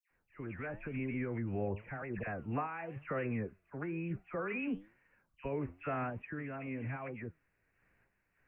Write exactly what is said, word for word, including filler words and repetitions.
to address the media. We will carry that live starting at three thirty. Both uh, Sirianni and Howie just